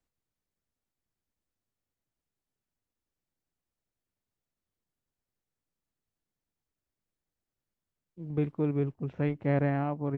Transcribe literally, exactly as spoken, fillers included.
बिल्कुल बिल्कुल सही कह रहे हैं आप। और